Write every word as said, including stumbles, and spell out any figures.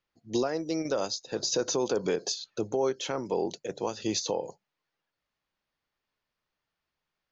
Blinding dust had settled a bit; the boy trembled at what he saw.